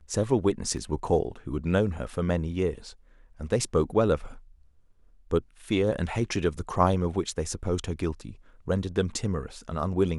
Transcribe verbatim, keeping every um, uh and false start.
Several witnesses were called who had known her for many years, and they spoke well of her. But fear and hatred of the crime of which they supposed her guilty rendered them timorous and unwilling